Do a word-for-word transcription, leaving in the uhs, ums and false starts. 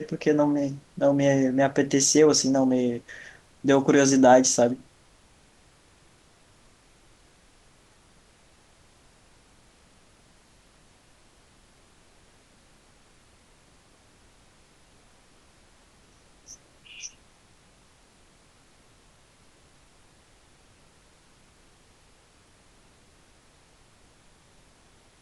porque não me, não me, me apeteceu, assim, não me deu curiosidade, sabe?